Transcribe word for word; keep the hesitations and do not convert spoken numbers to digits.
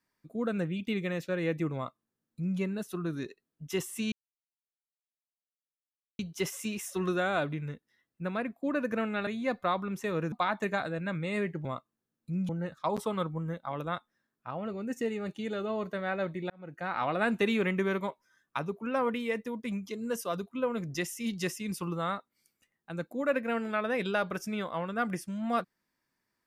கூட அந்த விடிவி கணேஷ் வேற ஏத்தி விடுவான். இங்க என்ன சொல்லுது, ஜெஸ்ஸி ஜெஸ்ஸி சொல்லுதா அப்படின்னு. இந்த மாதிரி கூட இருக்கிறவங்க நிறைய ப்ராப்ளம்ஸே வருது. பார்த்துருக்கா, அது என்ன மே விட்டு போவான். இங்க பொண்ணு ஹவுஸ் ஓனர் பொண்ணு, அவ்வளோதான். அவனுக்கு வந்து சரி இவன் கீழே ஏதோ ஒருத்தன் வேலை விட்டு இல்லாமல் இருக்கா, அவ்வளோதான் தெரியும் ரெண்டு பேருக்கும். அதுக்குள்ள அப்படி ஏற்றி விட்டு இங்கே என்ன அதுக்குள்ள அவனுக்கு ஜெஸ்ஸி ஜெஸ்ஸின்னு சொல்லுதான். அந்த கூட இருக்கிறவனால தான் எல்லா பிரச்சனையும். அவனை தான் அப்படி சும்மா